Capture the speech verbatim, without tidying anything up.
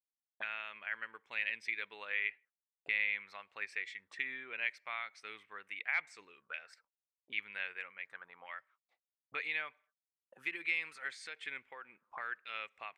Um, I remember playing N C double A games on PlayStation two and Xbox. Those were the absolute best, even though they don't make them anymore. But, you know, video games are such an important part of pop